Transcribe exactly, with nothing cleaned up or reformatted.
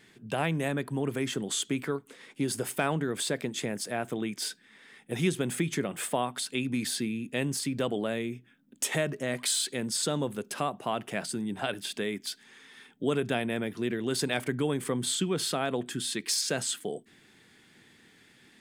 dynamic motivational speaker. He is the founder of Second Chance Athletes, and he has been featured on Fox, A B C, N C double A, TEDx, and some of the top podcasts in the United States. What a dynamic leader. Listen, after going from suicidal to successful,